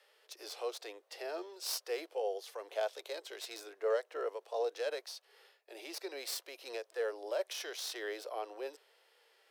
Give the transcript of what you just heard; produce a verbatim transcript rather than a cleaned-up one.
is hosting Tim Staples from Catholic Answers. He's the director of apologetics, and he's going to be speaking at their lecture series on Wednesday.